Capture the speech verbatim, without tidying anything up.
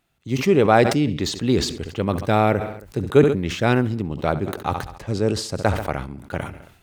یہِ چھُ رِوایتی ڈسپلے یَس پٮ۪ٹھ چمکدار تہٕ گٔٹۍ نشانَن ہٕنٛدِ مُطٲبِق اکھ تھزرٕ سطح فراہم کران۔